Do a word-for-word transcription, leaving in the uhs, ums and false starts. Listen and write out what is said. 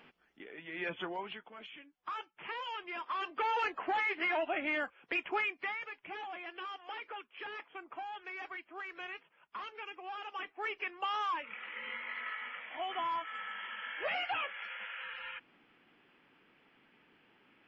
Yes, sir. What was your question? I'm telling you, I'm going crazy over here. Between David Kelly and now Michael Jackson calling me every three minutes, I'm going to go out of my freaking mind. Hold on. Leave it!